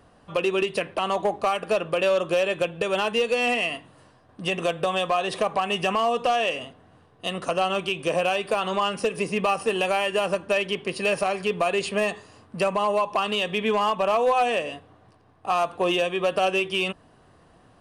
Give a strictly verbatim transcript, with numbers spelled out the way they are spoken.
बड़ी बड़ी चट्टानों को काटकर बड़े और गहरे गड्ढे बना दिए गए हैं, जिन गड्ढों में बारिश का पानी जमा होता है। इन खदानों की गहराई का अनुमान सिर्फ इसी बात से लगाया जा सकता है कि पिछले साल की बारिश में जमा हुआ पानी अभी भी वहाँ भरा हुआ है। आपको यह भी बता दें कि